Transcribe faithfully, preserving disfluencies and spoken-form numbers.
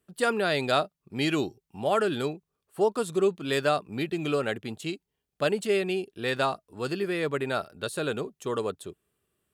ప్రత్యామ్నాయంగా, మీరు మోడల్ను ఫోకస్ గ్రూప్ లేదా మీటింగులో నడిపించి, పనిచేయని లేదా వదిలివేయబడిన దశలను చూడవచ్చు.